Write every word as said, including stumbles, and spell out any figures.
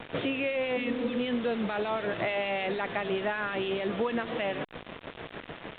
sigue poniendo en valor eh, la calidad y el buen hacer.